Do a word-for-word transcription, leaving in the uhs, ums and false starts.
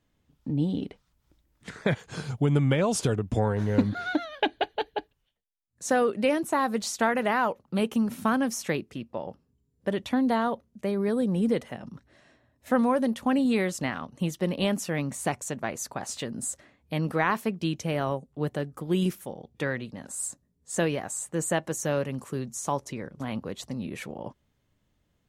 need. When the mail started pouring in. So Dan Savage started out making fun of straight people, but it turned out they really needed him. For more than twenty years now, he's been answering sex advice questions in graphic detail with a gleeful dirtiness. So yes, this episode includes saltier language than usual.